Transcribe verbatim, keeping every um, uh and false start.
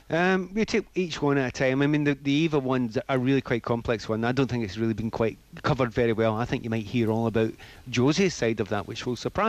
Um, we take each one at a time. I mean, the, the Eva one's a really quite complex one. I don't think it's really been quite covered very well. I think you might hear all about Josie's side of that, which will surprise